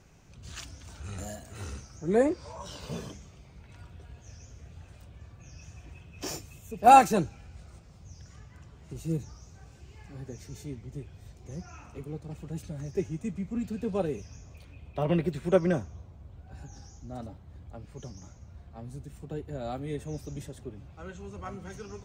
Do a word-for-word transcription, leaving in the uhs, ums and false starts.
Rolling. Action. শিশির, দেখ শিশির বিধি দেখ এগুলো তোরা ফুটাইস না, এতে হিতে বিপরীত হইতে পারে। তার মানে কি তুই ফুটাবি না? না না আমি ফুটাবো না, আমি যদি ফুটাই আমি এই সমস্ত বিশ্বাস করি না। আমি সমস্ত